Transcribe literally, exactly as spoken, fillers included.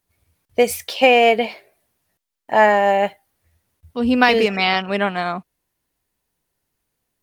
this kid. Uh, well, he might be a man. We don't know.